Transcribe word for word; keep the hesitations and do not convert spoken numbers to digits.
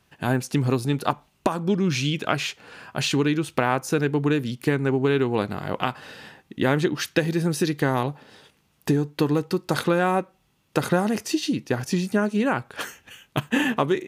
já nevím, s tím hrozným a pak budu žít, až, až odejdu z práce, nebo bude víkend, nebo bude dovolená. Jo? A já vím, že už tehdy jsem si říkal, tyjo, tohleto, takhle já, takhle já nechci žít, já chci žít nějak jinak. Aby